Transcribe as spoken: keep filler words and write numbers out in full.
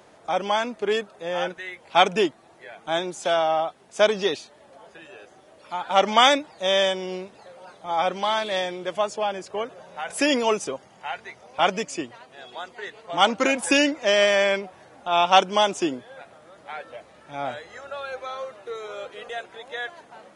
Arman, Preet, and Hardik, yeah. and uh, Sarjesh. Arman and uh, Arman and the first one is called Hardik. Singh also. Hardik. Hardik Singh. Yeah, Manpreet. Manpreet Singh and uh, Hardman Singh. Uh, uh, you know about uh, Indian cricket?